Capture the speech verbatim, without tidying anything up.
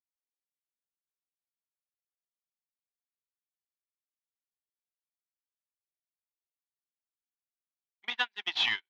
Mesdames et messieurs,